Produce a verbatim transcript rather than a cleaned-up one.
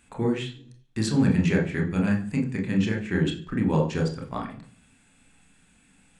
Of course, it's only conjecture, but I think the conjecture is pretty well justified.